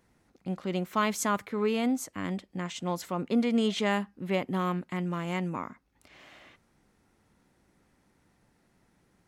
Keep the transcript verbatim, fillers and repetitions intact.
including five South Koreans and nationals from Indonesia, Vietnam, and Myanmar.